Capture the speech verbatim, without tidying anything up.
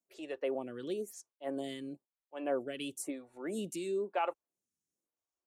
P that they want to release, and then when they're ready to redo God of